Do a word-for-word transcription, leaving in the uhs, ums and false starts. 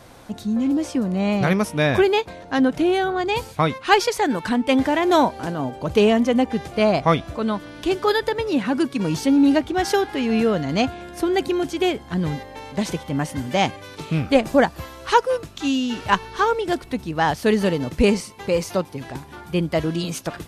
気になりますよね。なりますね。これね、あの提案はね、はい、歯医者さんの観点からの、あのご提案じゃなくって、はい、この健康のために歯茎も一緒に磨きましょうというようなね、そんな気持ちであの出してきてますので、うん、でほら歯茎あ歯を磨くときはそれぞれのペース、ペーストっていうかデンタルリンスとか